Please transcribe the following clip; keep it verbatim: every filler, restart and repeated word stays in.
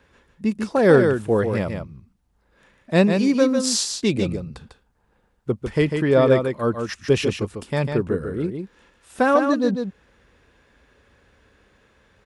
declared for him, and even Stigand, the patriotic Archbishop of Canterbury, founded